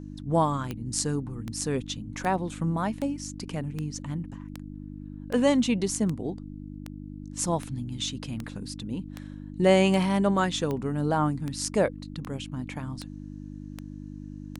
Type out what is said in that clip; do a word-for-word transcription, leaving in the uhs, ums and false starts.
wide and sober and searching, travelled from my face to Kennedy's and back. Then she dissembled, softening as she came close to me, laying a hand on my shoulder and allowing her skirt to brush my trousers.